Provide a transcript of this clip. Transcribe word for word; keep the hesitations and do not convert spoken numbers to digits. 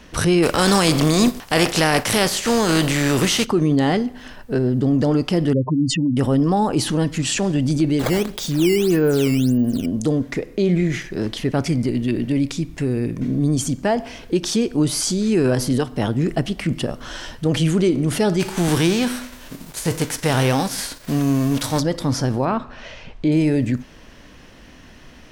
Après un an et demi, avec la création euh, du rucher communal, euh, donc dans le cadre de la commission environnement et sous l'impulsion de Didier Bévec, qui est euh, donc élu, euh, qui fait partie de, de, de l'équipe euh, municipale et qui est aussi, euh, à ses heures perdues, apiculteur. Donc il voulait nous faire découvrir cette expérience, nous, nous transmettre un savoir et euh, du coup,